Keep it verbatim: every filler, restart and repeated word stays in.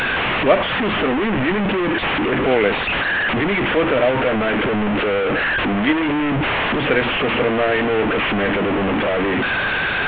Wat gisteren nu, Winnenkeer Poles. Винаги твоята работа е най-трудната. Винаги посредството страна има късмета да го направи.